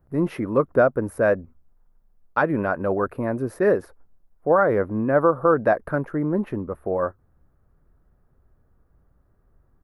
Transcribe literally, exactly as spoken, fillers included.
Then she looked up and said, "I do not know where Kansas is, for I have never heard that country mentioned before."